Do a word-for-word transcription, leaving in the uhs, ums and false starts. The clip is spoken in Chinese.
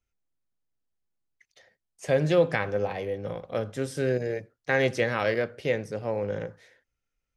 成就感的来源哦，呃，就是当你剪好一个片之后呢，